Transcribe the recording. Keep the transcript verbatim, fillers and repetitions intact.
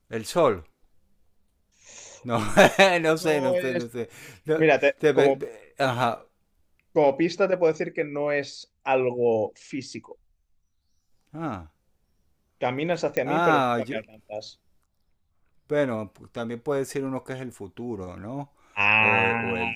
El sol. No, no sé, no, no sé, es... no sé. No, Mira, te, te, como, te, ajá. como pista te puedo decir que no es algo físico. Ah. Caminas hacia mí, ah, pero no yo... me alcanzas. Bueno, también puede decir uno que es el futuro, ¿no? Ah, o, o el